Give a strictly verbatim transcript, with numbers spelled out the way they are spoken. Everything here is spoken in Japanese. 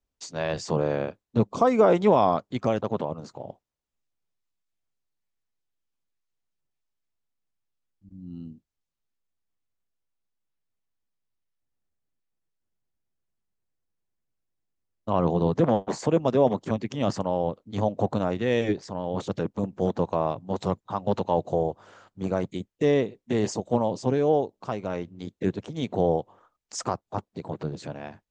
ですね、それ。で海外には行かれたことあるんですか？うん。なるほど。でも、それまではもう基本的には、その、日本国内で、その、おっしゃったように文法とか、もうちょっと単語とかをこう、磨いていって、で、そこの、それを海外に行ってるときに、こう、使ったってことですよね。